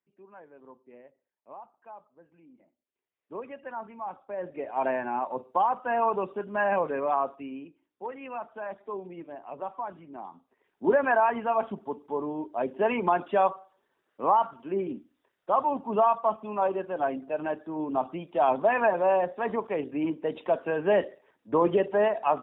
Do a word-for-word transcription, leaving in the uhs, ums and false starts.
turnaje v Evropě, Lapka ve Zlíně. Dojděte na Zimák P S G Arena od pátého do sedmého devátého podívat se, jak to umíme a zafandit nám. Budeme rádi za vaši podporu a i celý manšaft Lap Zlín. Tabulku zápasů najdete na internetu na síťách w w w tečka sledhokejzlín tečka cé zet. Dojděte a